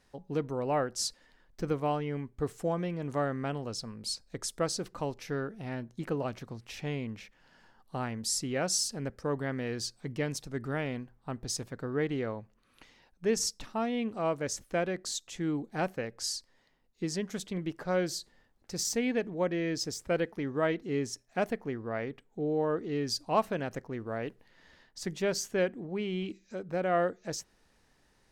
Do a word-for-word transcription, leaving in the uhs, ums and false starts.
Liberal Arts to the volume Performing Environmentalisms, Expressive Culture and Ecological Change. I'm C S, and the program is Against the Grain on Pacifica Radio. This tying of aesthetics to ethics is interesting because to say that what is aesthetically right is ethically right, or is often ethically right, suggests that we, uh, that our